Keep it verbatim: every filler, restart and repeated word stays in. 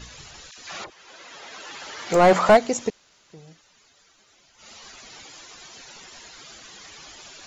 Лайфхаки с приколами.